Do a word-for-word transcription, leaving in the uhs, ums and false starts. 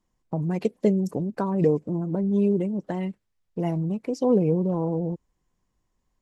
phòng marketing cũng coi được ờ, bao nhiêu để người ta làm mấy cái số liệu đồ